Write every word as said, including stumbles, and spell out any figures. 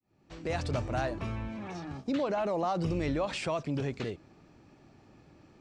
perto da praia e morar ao lado do melhor shopping do Recreio.